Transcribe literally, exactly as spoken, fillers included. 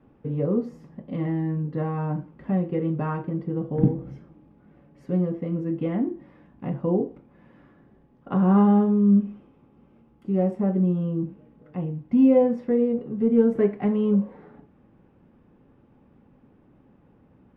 videos and uh, kind of getting back into the whole swing of things again, I hope. Um, do you guys have any ideas for any videos? Like, I mean,